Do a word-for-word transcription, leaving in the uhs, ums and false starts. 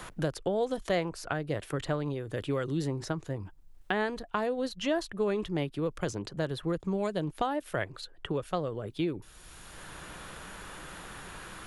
That's all the thanks I get for telling you that you are losing something. And I was just going to make you a present that is worth more than five francs to a fellow like you.